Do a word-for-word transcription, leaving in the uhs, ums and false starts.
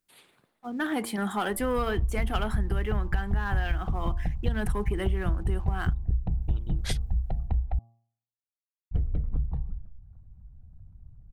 哦，那还挺好的，就减少了很多这种尴尬的，然后硬着头皮的这种对话。嗯嗯，是。